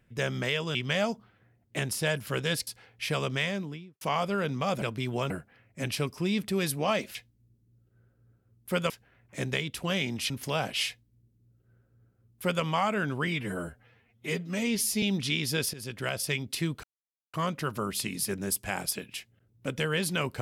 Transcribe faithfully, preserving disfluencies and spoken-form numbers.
them male and female, and said, for this shall a man leave father and mother, shall be one, and shall cleave to his wife. For the and they twain shall flesh. For the modern reader, it may seem Jesus is addressing two controversies in this passage, but there is no